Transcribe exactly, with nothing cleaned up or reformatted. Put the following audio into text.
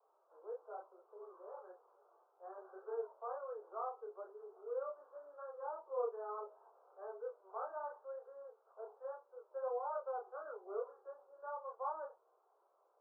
The Whitcock was taking damage. And the Graves finally dropped it, but he will be getting that Yasuo down. And this might actually be a chance to stay alive that turn. Will be taking down the fight.